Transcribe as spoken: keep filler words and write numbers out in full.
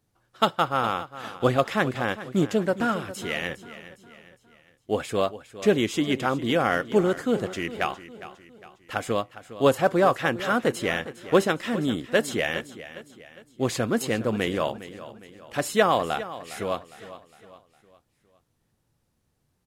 哈哈哈，我要看看你挣的大钱。我说，这里是一张比尔·布勒特的支票。他说，我才不要看他的钱，我想看你的钱。我什么钱都没有。他笑了，说，